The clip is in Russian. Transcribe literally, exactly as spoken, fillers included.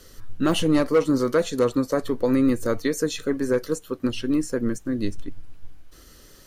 Нашей неотложной задачей должно стать выполнение соответствующих обязательств в отношении совместных действий.